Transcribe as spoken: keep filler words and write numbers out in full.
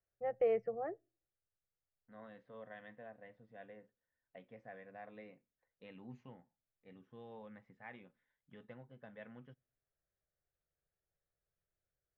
Fíjate eso, Juan. No, eso realmente las redes sociales hay que saber darle el uso, el uso necesario. Yo tengo que cambiar muchos